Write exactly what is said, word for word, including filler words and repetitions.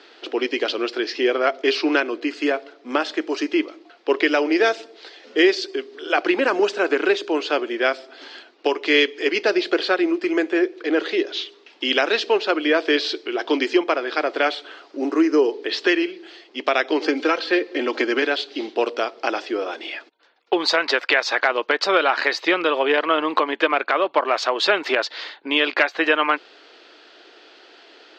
las políticas a nuestra izquierda es una noticia más que positiva, porque la unidad es la primera muestra de responsabilidad porque evita dispersar inútilmente energías. Y la responsabilidad es la condición para dejar atrás un ruido estéril y para concentrarse en lo que de veras importa a la ciudadanía. Un Sánchez que ha sacado pecho de la gestión del Gobierno en un comité marcado por las ausencias. Ni el castellano